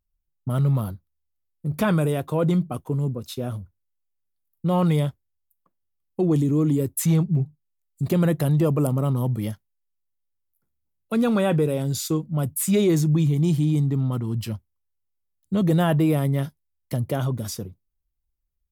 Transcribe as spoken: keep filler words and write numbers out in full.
ma anụmanụ. Nke a mere ya ka ọ dị mpako n'ụbọchị ahụ. N'ọnụ ya, o weliri olu ya tie mkpu, nke mere ka ndị ọbụla mara na ọ bụ ya. Onye nwe ya bịara ya nso ma tie ya ezigbo ihe n'ihi iyi ndị mmadụ ụjọ. N'oge na-adịghị anya ka nke ahụ gasịrị,